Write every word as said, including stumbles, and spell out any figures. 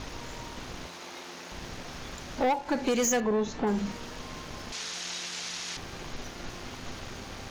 окко перезагрузка.